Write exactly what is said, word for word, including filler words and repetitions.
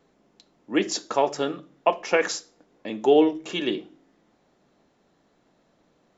Ritz-Carlton Optrex and Gold Kili